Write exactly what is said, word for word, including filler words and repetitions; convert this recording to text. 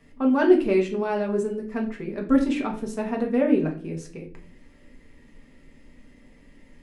On one occasion while I was in the country, a British officer had a very lucky escape.